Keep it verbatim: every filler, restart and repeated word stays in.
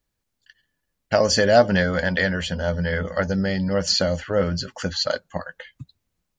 Palisade Avenue and Anderson Avenue are the main north-south roads of Cliffside Park.